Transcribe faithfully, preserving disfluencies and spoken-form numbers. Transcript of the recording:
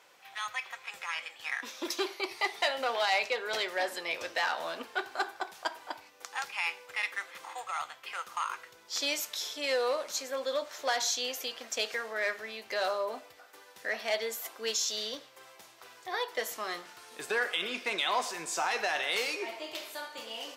Smells like something died in here. I don't know why, I could really resonate with that one. Okay, we got a group of cool girls at two o'clock. She's cute. She's a little plushy, so you can take her wherever you go. Her head is squishy. I like this one. Is there anything else inside that egg? I think it's something, eh?